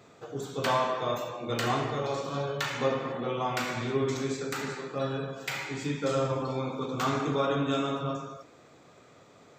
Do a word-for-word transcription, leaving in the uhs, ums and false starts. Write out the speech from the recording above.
उस पदार्थ का गलनांक कहलाता है। बर्फ गलनांक जीरो डिग्री सेल्सियस होता है। इसी तरह हम लोगों ने क्वथनांक के बारे में जाना था।